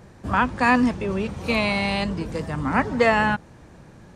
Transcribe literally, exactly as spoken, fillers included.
Makan happy weekend di Gajah Mada.